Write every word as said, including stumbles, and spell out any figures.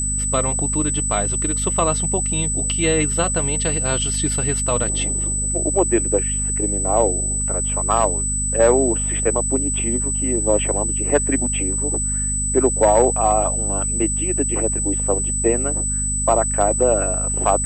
para uma cultura de paz. Eu queria que o senhor falasse um pouquinho o que é exatamente a, a justiça restaurativa. O modelo da justiça criminal tradicional é o sistema punitivo que nós chamamos de retributivo, pelo qual há uma medida de retribuição de pena para cada fato